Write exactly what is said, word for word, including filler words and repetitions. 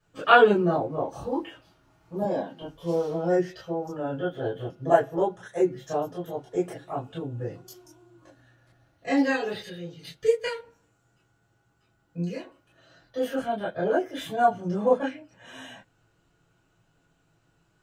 allemaal wel goed. Nou ja, dat uh, heeft gewoon, uh, dat, uh, dat blijft voorlopig even staan totdat ik er aan toe ben. En daar ligt er eentje te piepen. Ja. Dus we gaan er lekker snel vandoor.